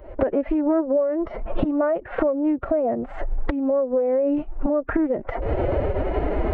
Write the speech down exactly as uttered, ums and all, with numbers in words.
But if he were warned, he might form new plans, be more wary, more prudent.